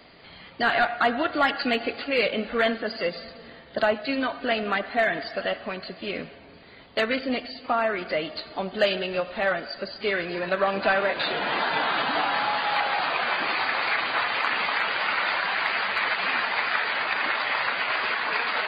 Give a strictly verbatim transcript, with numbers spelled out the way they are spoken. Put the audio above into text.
Now, I would like to make it clear in parenthesis that I do not blame my parents for their point of view. There is an expiry date on blaming your parents for steering you in the wrong direction.